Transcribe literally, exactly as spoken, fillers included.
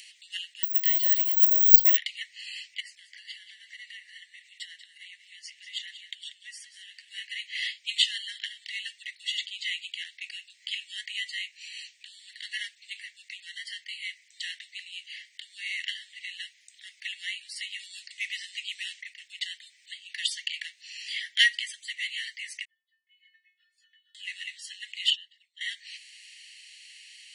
गलत बात बताई जा रही है तो मनोज मिला, ठीक है। इस बात का ख्याल रखा करेगा, घर में कुछ चाहते हो या कोई ऐसी परेशानी है तो उसको इस सहारा करवाया करें। इंशाल्लाह अल्हम्दुलिल्लाह पूरी कोशिश की जाएगी कि आपके घर को खिलवा दिया जाए। तो अगर आप अपने घर को खिलवाना चाहते हैं जादू के लिए तो वो अल्हम्दुलिल्लाह आप खिलवाएं, उससे ये होगा कभी भी जिंदगी में आपके ऊपर कोई जादू नहीं कर सकेगा। आज के सबसे पहली हदीस के